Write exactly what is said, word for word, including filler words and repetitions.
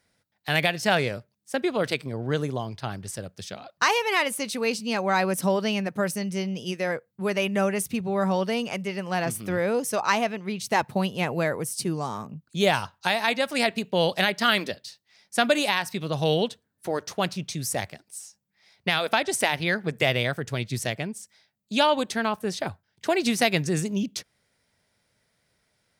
And I got to tell you, some people are taking a really long time to set up the shot. I haven't had a situation yet where I was holding and the person didn't either, where they noticed people were holding and didn't let us mm-hmm. through. So I haven't reached that point yet where it was too long. Yeah, I, I definitely had people, and I timed it. Somebody asked people to hold for twenty-two seconds. Now, if I just sat here with dead air for twenty-two seconds, y'all would turn off this show. twenty-two seconds is an eternity.